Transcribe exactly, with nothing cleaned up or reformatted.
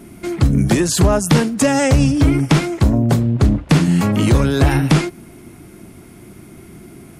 This was the day your life